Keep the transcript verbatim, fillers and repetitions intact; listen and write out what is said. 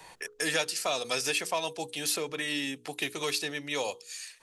Eu já te falo, mas deixa eu falar um pouquinho sobre por que que eu gostei de M M O.